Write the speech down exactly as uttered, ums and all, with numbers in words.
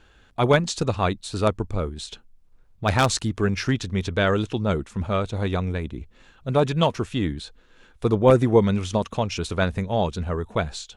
I went to the Heights as I proposed. My housekeeper entreated me to bear a little note from her to her young lady, and I did not refuse, for the worthy woman was not conscious of anything odd in her request.